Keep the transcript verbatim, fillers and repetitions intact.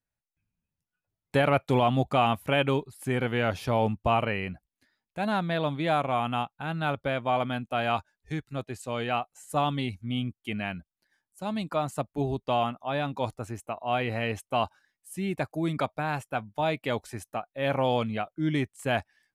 Tervetuloa mukaan Fredu Sirviö Shown pariin. Tänään meillä on vieraana N L P-valmentaja, hypnotisoija Sami Minkkinen. Samin kanssa puhutaan ajankohtaisista aiheista, siitä kuinka päästä vaikeuksista eroon ja ylitse,